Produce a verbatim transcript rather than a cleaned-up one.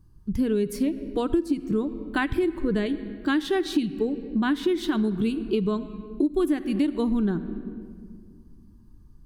মধ্যে রয়েছে পটচিত্র, কাঠের খোদাই, কাঁসার শিল্প, বাঁশের সামগ্রী এবং উপজাতিদের গহনা।